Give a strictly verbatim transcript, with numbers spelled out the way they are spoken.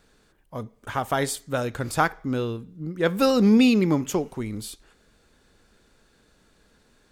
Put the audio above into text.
Og har faktisk været i kontakt med, jeg ved minimum to queens.